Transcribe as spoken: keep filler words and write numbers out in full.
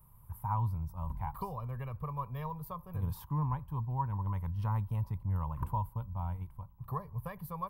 thousands of caps. Cool, and they're going to put them on, nail them to something? They're going to screw them right to a board, and we're going to make a gigantic mural, like twelve foot by eight foot. Great. Well, thank you so much.